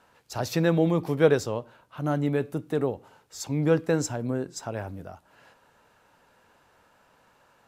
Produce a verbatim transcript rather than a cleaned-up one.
자신의 몸을 구별해서 하나님의 뜻대로 성별된 삶을 살아야 합니다.